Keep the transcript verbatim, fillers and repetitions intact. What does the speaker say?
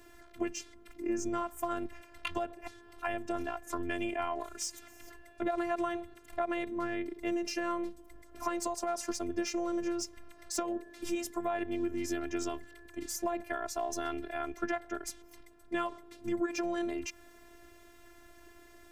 which is not fun, but I have done that for many hours. I got my headline, got my, my image down. Clients also asked for some additional images. So he's provided me with these images of these slide carousels and, and projectors. Now, the original image